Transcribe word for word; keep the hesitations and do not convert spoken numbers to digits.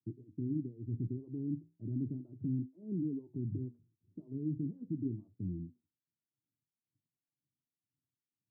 Doritos is available at Amazon dot com and your local book sellers. And here's the deal, my friends.